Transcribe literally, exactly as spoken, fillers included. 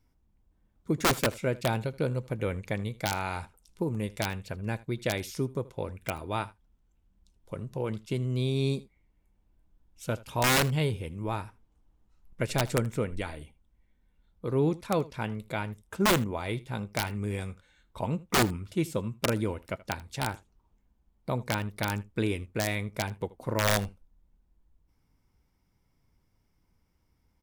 ผู้ช่วยศาสตราจารย์ดร.นพดล กนิกาผู้อำนวยการสำนักวิจัยซูเปอร์โพลกล่าวว่าผลโพลชิ้นนี้สะท้อนให้เห็นว่าประชาชนส่วนใหญ่รู้เท่าทันการเคลื่อนไหวทางการเมืองของกลุ่มที่สมประโยชน์กับต่างชาติต้องการการเปลี่ยนแปลงการปกครอง